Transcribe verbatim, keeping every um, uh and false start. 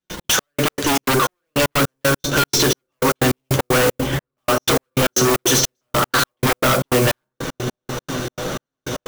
try to get the recording and the notes posted to the public in a meaningful way. Uh, so we have some logistics on how to go about doing that.